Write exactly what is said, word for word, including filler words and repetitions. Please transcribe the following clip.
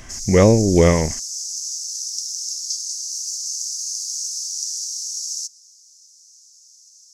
Well, well.